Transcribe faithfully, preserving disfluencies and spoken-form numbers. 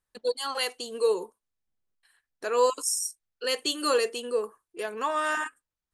Judulnya Letting Go. Terus Letting Go, Letting Go. Yang Noah.